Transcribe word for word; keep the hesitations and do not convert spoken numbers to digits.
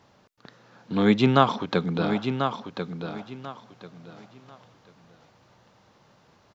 Ну иди нахуй тогда. Ну иди нахуй тогда. Ну иди нахуй тогда.